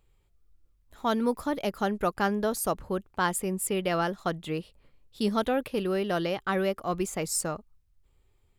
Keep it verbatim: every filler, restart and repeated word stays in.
সন্মুখত এখন প্ৰকাণ্ড ছফুট পাঁচ ইঞ্চিৰ দেৱাল সদৃশ সিহঁতৰ খেলুৱৈ ললে আৰু এক অবিশ্বাস্য